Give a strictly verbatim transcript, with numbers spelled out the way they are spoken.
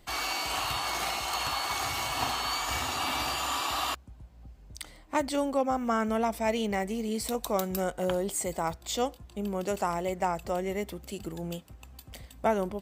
Aggiungo man mano la farina di riso con eh, il setaccio in modo tale da togliere tutti i grumi. Vado un po'